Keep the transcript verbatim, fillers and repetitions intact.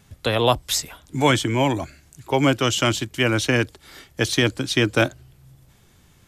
lapsia? Voisimme olla. Kometoissa on sitten vielä se, että, että sieltä, sieltä